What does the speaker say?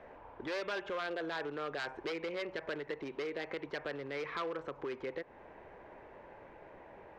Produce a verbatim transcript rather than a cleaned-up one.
joyɓal cowangal laabi nogas ɓeyde hen capanɗe tati ɓeyda kadi capanɗe nayyi hawra sappo e jeetati